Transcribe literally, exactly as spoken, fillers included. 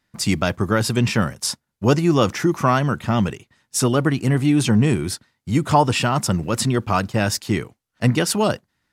To you by Progressive Insurance. Whether you love true crime or comedy, celebrity interviews or news, you call the shots on what's in your podcast queue. And guess what?